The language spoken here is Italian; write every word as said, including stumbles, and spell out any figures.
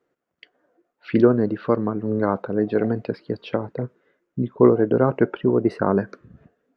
Filone di forma allungata leggermente schiacciata, di colore dorato e privo di sale.